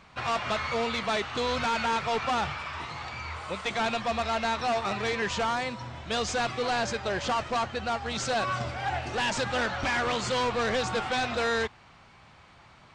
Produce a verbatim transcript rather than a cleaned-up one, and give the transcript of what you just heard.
Up but only by two. Nanakaw pa. Muntikan pa makanakaw ang Rain or Shine. Millsap to Lassiter. Shot clock did not reset. Lassiter barrels over his defender.